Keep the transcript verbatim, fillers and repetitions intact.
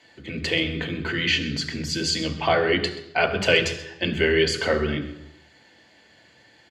contain concretions consisting of pyrite, apatite, and various carbonate.